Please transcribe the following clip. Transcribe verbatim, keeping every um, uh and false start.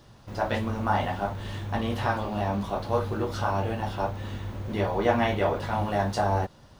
จะเป็นมือใหม่นะครับอันนี้ทางโรงแรมขอโทษคุณลูกค้าด้วยนะครับเดี๋ยวยังไงเดี๋ยวทางโรงแรมจะ